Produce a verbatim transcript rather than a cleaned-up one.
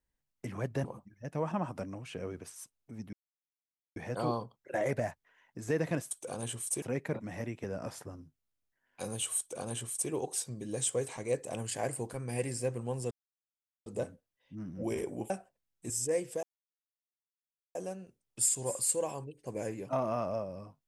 الواد ده فيديوهات، هو احنا ما حضرناهوش قوي بس فيديوهاته اه مرعبه. ازاي ده كان انا شفت له سترايكر مهاري كده اصلا؟ انا شفت انا شفت له اقسم بالله شويه حاجات، انا مش عارف هو كان مهاري ازاي بالمنظر م- ده. م- م. وازاي فعلا السرعه السرعه مش اه طبيعيه. اه اه اه